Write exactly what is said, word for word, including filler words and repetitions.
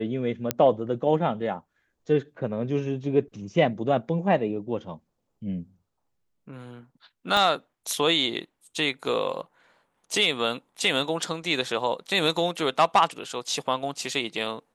因为什么道德的高尚这样，这可能就是这个底线不断崩坏的一个过程。嗯嗯，那所以这个晋文晋文公称帝的时候，晋文公就是当霸主的时候，齐桓公其实已经